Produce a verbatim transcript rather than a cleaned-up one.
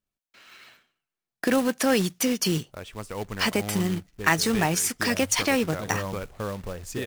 그로부터 이틀 뒤, 카데트는 아주 말쑥하게 차려입었다.